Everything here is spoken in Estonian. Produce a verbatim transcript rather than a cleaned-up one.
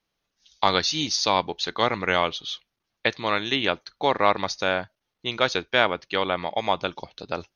Aga siis saabub see karm reaalsus, et ma olen liialt korraarmastaja ning asjad peavadki olema omadel kohtadel.